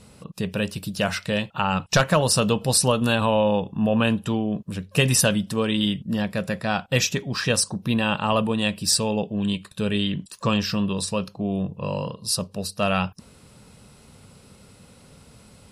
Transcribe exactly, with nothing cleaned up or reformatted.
tie preteky ťažké a čakalo sa do posledného momentu, že kedy sa vytvorí nejaká taká ešte užšia skupina alebo nejaký solo únik, ktorý v konečnom dôsledku uh, sa postará